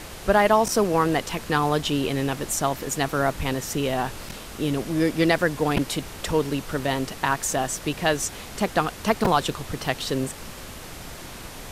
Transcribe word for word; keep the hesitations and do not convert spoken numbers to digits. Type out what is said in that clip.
But I'd also warn that technology in and of itself is never a panacea. You know, you're never going to totally prevent access because techno- technological protections